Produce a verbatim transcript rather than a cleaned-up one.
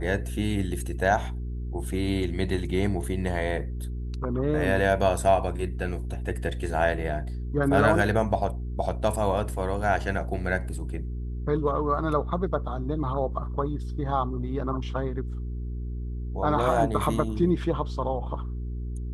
حاجات في الافتتاح وفي الميدل جيم وفي النهايات. فهي تمام. لعبة صعبة جدا وبتحتاج تركيز عالي يعني. يعني فأنا لو انا غالبا بحط بحطها في أوقات فراغي عشان أكون مركز وكده. حلو قوي، انا لو حابب اتعلمها وابقى كويس فيها اعمل ايه؟ انا مش عارف. انا والله ح... انت يعني في حببتني فيها بصراحة.